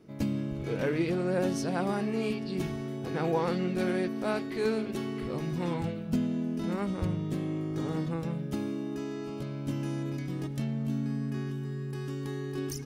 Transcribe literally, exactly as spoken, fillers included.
But I realize how I need you, and I wonder if I could come home. Uh-huh, uh-huh.